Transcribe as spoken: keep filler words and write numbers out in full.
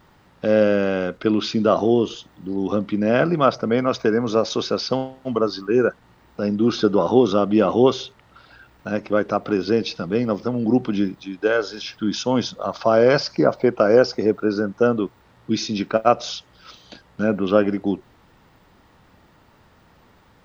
é, pelo Sindarroz do Rampinelli, mas também nós teremos a Associação Brasileira da Indústria do Arroz, a ABIARROZ, né, que vai estar presente também. Nós temos um grupo de, de dez instituições, a FAESC, a FETAESC, representando os sindicatos, né, dos agricultores